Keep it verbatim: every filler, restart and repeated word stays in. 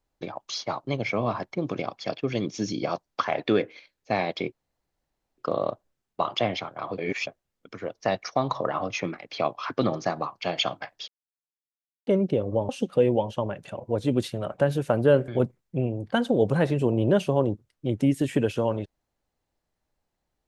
了票，那个时候还订不了票，就是你自己要排队在这个网站上，然后是不是在窗口，然后去买票，还不能在网站上买票。点点忘是可以网上买票，我记不清了，但是反正我嗯，但是我不太清楚，你那时候你你第一次去的时候，你